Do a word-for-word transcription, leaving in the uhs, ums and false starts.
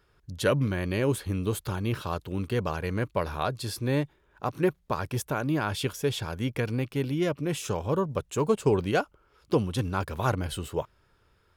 جب میں نے اس ہندوستانی خاتون کے بارے میں پڑھا جس نے اپنے پاکستانی عاشق سے شادی کرنے کے لیے اپنے شوہر اور بچوں کو چھوڑ دیا تو مجھے ناگوار محسوس ہوا۔